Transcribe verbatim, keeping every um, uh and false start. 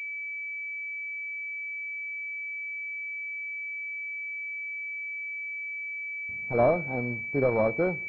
Hello, I'm Peter Walker.